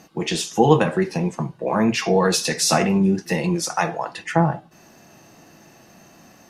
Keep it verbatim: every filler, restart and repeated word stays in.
which is full of everything from boring chores to exciting new things I want to try.